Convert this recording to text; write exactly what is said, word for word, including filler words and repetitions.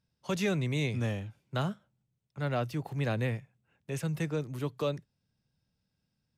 허지연님이 네. 나? 난 라디오 고민 안 해. 내 선택은 무조건